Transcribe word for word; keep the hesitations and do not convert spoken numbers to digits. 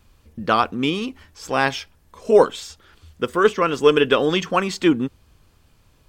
dot me slash course. The first run is limited to only twenty students.